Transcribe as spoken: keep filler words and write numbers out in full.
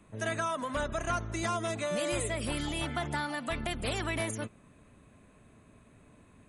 तेरे गांव में बराती आवेंगे, मेरी सहेली बतावे बड़े बेवड़े सो